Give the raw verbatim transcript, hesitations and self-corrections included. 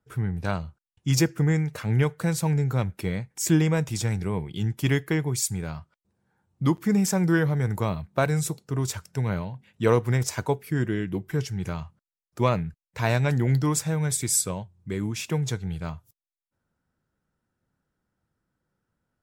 제품입니다. 이 제품은 강력한 성능과 함께 슬림한 디자인으로 인기를 끌고 있습니다. 높은 해상도의 화면과 빠른 속도로 작동하여 여러분의 작업 효율을 높여줍니다. 또한 다양한 용도로 사용할 수 있어 매우 실용적입니다.